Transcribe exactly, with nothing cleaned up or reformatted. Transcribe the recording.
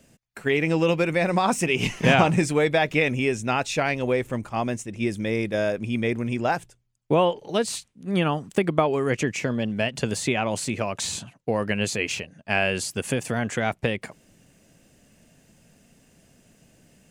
creating a little bit of animosity yeah. on his way back in. He is not shying away from comments that he has made. Uh, he made when he left. Well, let's, you know, think about what Richard Sherman meant to the Seattle Seahawks organization as the fifth round draft pick.